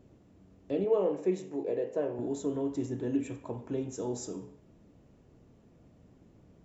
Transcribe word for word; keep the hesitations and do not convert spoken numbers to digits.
Anyone on Facebook at that time would also notice the deluge of complaints also.